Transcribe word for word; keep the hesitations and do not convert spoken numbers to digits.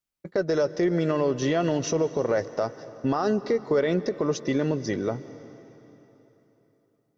Cerca della terminologia non solo corretta, ma anche coerente con lo stile Mozilla.